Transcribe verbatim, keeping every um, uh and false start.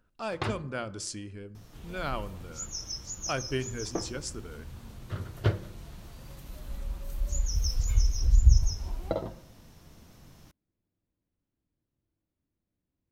I come down to see him now and then. I've been here since yesterday.